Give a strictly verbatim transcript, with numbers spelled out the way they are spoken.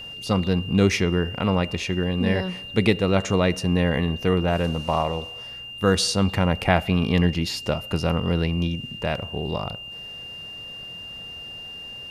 something, no sugar. I don't like the sugar in there, yeah. but get the electrolytes in there and then throw that in the bottle versus some kind of caffeine energy stuff because I don't really need that a whole lot.